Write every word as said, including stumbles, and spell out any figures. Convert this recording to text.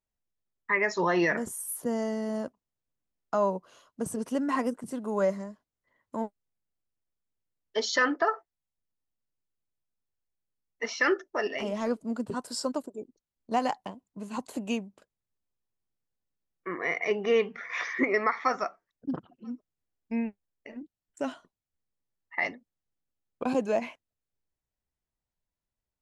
حاجة صغيرة. بس اه أو بس بتلم حاجات كتير جواها. الشنطة. الشنطة ولا ايه؟ هي حاجة ممكن تتحط في الشنطة في الجيب. لا لا، بتتحط في الجيب. م- الجيب. المحفظة. مم. صح. حلو. واحد واحد.